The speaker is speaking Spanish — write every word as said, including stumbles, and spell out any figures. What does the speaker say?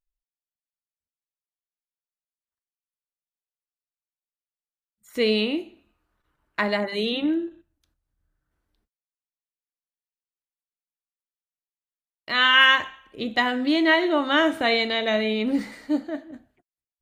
Sí, Aladín. Ah, y también algo más hay en Aladín.